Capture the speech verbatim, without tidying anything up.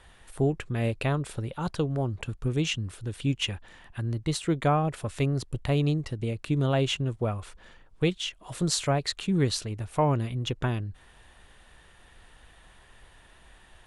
Thought may account for the utter want of provision for the future, and the disregard for things pertaining to the accumulation of wealth, which often strikes curiously the foreigner in Japan.